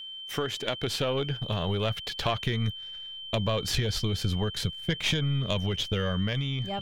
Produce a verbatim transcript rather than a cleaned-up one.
first episode, uh, we left talking about C S. Lewis's works of fiction, of which there are many. Yep.